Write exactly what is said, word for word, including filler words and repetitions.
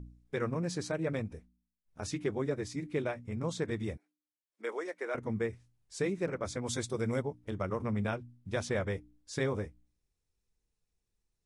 Pero no necesariamente. Así que voy a decir que la E no se ve bien. Me voy a quedar con B, C y D. Repasemos esto de nuevo, el valor nominal, ya sea B, C o D.